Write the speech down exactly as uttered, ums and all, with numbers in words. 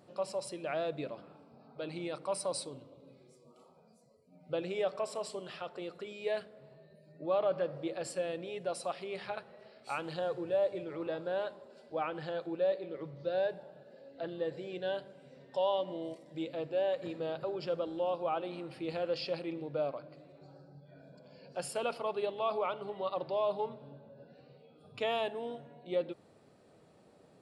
قصص العابرة، بل هي قصص بل هي قصص حقيقية وردت بأسانيد صحيحة عن هؤلاء العلماء وعن هؤلاء العباد الذين قاموا بأداء ما أوجب الله عليهم في هذا الشهر المبارك. السلف رضي الله عنهم وأرضاهم كانوا يدعون